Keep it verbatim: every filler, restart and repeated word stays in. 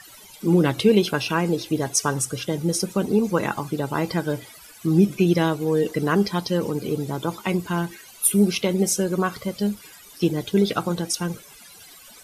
natürlich wahrscheinlich wieder Zwangsgeständnisse von ihm, wo er auch wieder weitere Mitglieder wohl genannt hatte und eben da doch ein paar Zugeständnisse gemacht hätte, die natürlich auch unter Zwang